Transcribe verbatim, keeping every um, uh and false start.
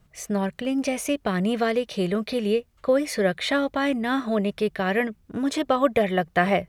Snorkelling जैसे पानी वाले खेलों के लिए कोई सुरक्षा उपाय न होने के कारण मुझे बहुत डर लगता है।